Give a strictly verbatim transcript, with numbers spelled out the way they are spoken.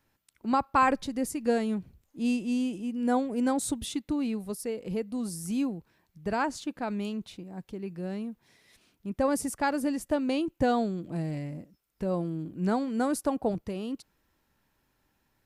uma parte desse ganho e, e, e, não, e não substituiu, você reduziu drasticamente aquele ganho. Então, esses caras, eles também estão, é, tão, não, não estão contentes.